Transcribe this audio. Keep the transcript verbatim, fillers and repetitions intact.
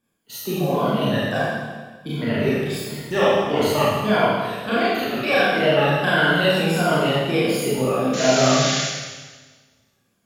Stimuloi niin, että ihminen virkistyy. Joo, loistavaa. Joo. No nyt vielä pidemmän Helsingin Sanomien tiedesimulaatio täällä on